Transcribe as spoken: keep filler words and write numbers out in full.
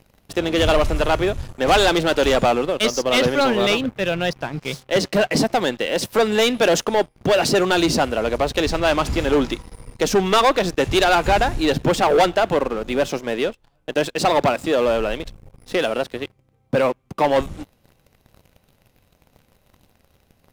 tienen que llegar bastante rápido. Me vale la misma teoría para los dos. Es, tanto para es front lane, pero no es tanque. Es exactamente, es front lane, pero es como pueda ser una Lissandra. Lo que pasa es que Lissandra además tiene el ulti, que es un mago que se te tira a la cara y después aguanta por diversos medios. Entonces es algo parecido a lo de Vladimir. Sí, la verdad es que sí. Pero como...